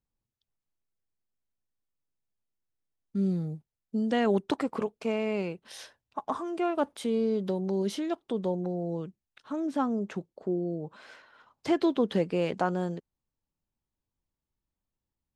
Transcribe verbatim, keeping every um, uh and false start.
음. 근데 어떻게 그렇게 하- 한결같이 너무 실력도 너무 항상 좋고 태도도 되게 나는